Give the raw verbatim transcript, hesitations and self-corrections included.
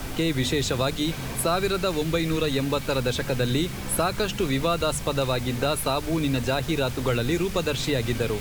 K ವಿಶೇಷವಾಗಿ ಸಾವಿರದ ಒಂಬೈನೂರ ಎಂಬತ್ತರ ದಶಕದಲ್ಲಿ ಸಾಕಷ್ಟು ವಿವಾದಾಸ್ಪದವಾಗಿದ್ದ ಸಾಬೂನಿನ ಜಾಹೀರಾತುಗಳಲ್ಲಿ ರೂಪದರ್ಶಿಯಾಗಿದ್ದರು.